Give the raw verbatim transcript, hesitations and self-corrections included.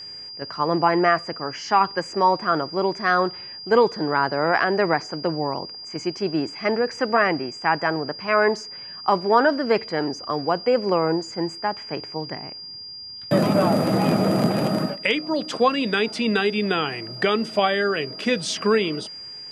The Columbine massacre shocked the small town of Littletown, Littleton rather, and the rest of the world. C C T V's Hendrik Sabrandi sat down with the parents of one of the victims on what they've learned since that fateful day. April twentieth, nineteen ninety-nine, gunfire and kids' screams.